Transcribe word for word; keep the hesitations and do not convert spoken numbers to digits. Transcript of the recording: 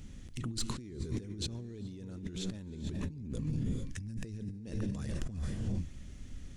It was clear that there was already an understanding between them, and that they had met by appointment.